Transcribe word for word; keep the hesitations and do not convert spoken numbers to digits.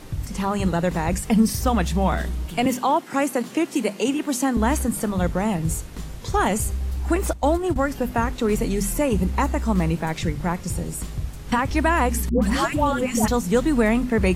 Italian leather bags, and so much more. And it's all priced at fifty to eighty percent less than similar brands. Plus, Quince only works with factories that use safe and ethical manufacturing practices. Pack your bags with high-quality essentials you'll be wearing for vacation.